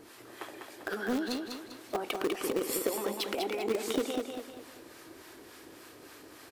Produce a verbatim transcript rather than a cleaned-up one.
Good? Oh, it would feel so much better, look at it.